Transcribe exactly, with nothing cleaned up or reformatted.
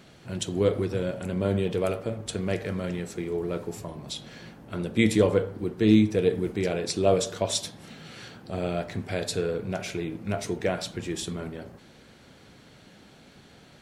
and to work with a, an ammonia developer to make ammonia for your local farmers. And the beauty of it would be that it would be at its lowest cost uh, compared to naturally natural gas produced ammonia.